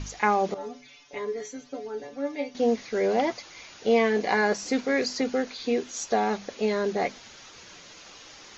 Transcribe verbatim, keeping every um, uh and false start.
album, and this is the one that we're making through it. And uh, super, super cute stuff, and uh,